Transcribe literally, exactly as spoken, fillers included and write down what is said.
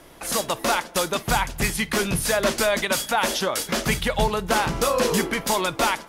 It's not the fact though, the fact is you couldn't sell a burger at a fat show. Think you're all of that, no. You'd be falling back